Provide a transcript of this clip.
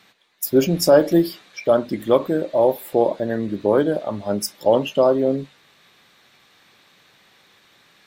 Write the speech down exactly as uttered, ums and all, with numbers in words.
Zwischenzeitlich stand die Glocke auch vor einem Gebäude am Hanns-Braun-Stadion.